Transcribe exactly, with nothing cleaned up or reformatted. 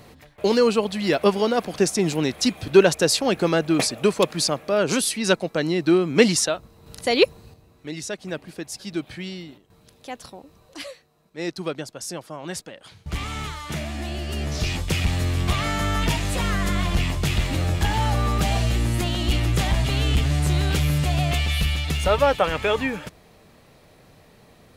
On est aujourd'hui à Œuvrenat pour tester une journée type de la station et comme à deux c'est deux fois plus sympa, je suis accompagné de Mélissa. Salut. Mélissa qui n'a plus fait de ski depuis... quatre ans. Mais tout va bien se passer, enfin on espère. Ça va, t'as rien perdu?